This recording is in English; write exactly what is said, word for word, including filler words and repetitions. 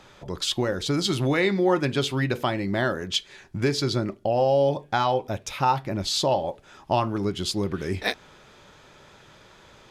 public square. So this is way more than just redefining marriage. This is an all-out attack and assault on religious liberty.